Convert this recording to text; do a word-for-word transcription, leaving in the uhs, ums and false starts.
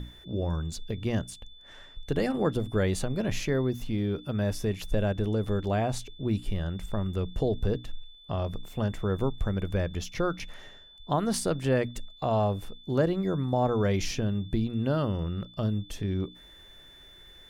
warns against. Today on Words of Grace, I'm going to share with you a message that I delivered last weekend from the pulpit of Flint River Primitive Baptist Church on the subject of letting your moderation be known unto.